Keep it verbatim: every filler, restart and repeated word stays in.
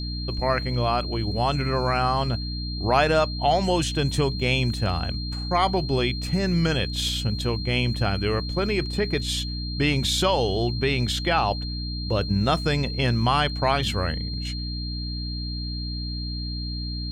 the parking lot. We wandered around right up almost until game time, probably ten minutes until game time. There were plenty of tickets being sold, being scalped, but nothing in my price range.